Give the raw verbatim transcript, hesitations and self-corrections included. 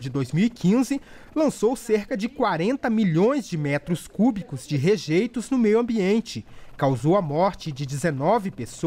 de dois mil e quinze, lançou cerca de quarenta milhões de metros cúbicos de rejeitos no meio ambiente. Causou a morte de dezenove pessoas.